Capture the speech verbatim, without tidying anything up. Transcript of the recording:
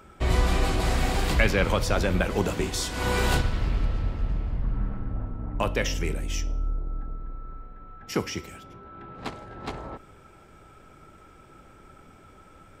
ezerhatszáz ember odavész. A testvére is. Sok sikert!